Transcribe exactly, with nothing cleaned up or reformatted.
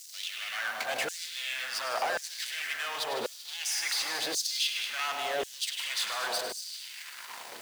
Iron Country. As our Iron Country family knows, over the last six years, this station has been on the air. The most requested artist